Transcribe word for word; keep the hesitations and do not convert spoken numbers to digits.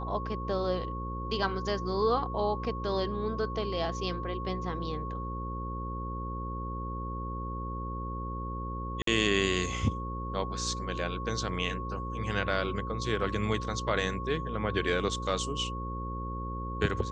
o que todo, digamos, desnudo, o que todo el mundo te lea siempre el pensamiento? Eh, no, pues que me lean el pensamiento. En general me considero alguien muy transparente en la mayoría de los casos, pero pues